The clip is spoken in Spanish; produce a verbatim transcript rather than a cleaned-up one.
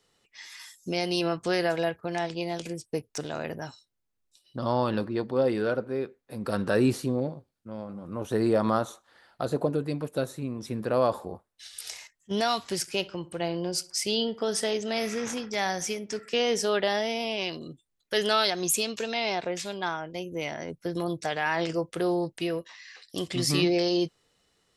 Me anima poder hablar con alguien al respecto, la verdad. No, en lo que yo pueda ayudarte, encantadísimo. No, no, no se diga más. ¿Hace cuánto tiempo estás sin, sin trabajo? No, pues que compré unos cinco o seis meses y ya siento que es hora de, pues no, a mí siempre me había resonado la idea de pues montar algo propio, Ujú. inclusive